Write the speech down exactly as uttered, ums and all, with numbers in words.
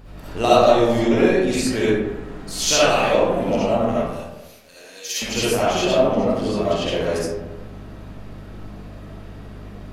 Latają wióry, iskry strzelają i można naprawdę się przestraszyć, ale można też zobaczyć, jaka jest